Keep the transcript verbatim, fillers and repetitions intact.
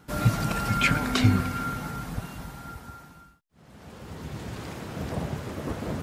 I think get the truck too.